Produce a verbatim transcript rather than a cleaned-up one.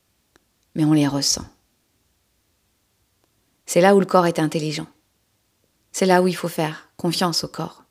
mais on les ressent. C'est là où le corps est intelligent. C'est là où il faut faire confiance au corps.